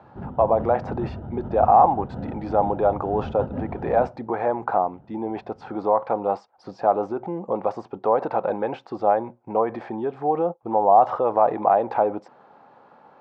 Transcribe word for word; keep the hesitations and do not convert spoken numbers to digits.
aber gleichzeitig mit der Armut, die in dieser modernen Großstadt entwickelte, erst die Bohemen kamen, die nämlich dafür gesorgt haben, dass soziale Sitten und was es bedeutet hat, ein Mensch zu sein, neu definiert wurde. Und Montmartre war eben ein Teil